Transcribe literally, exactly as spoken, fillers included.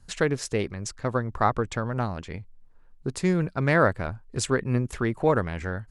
illustrative statements covering proper terminology. The tune America is written in three-quarter measure.